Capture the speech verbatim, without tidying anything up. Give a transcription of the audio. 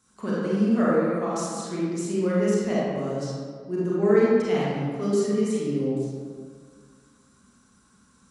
Quickly he hurried across the street to see where his pet was, with the worried Tabby close at his heels.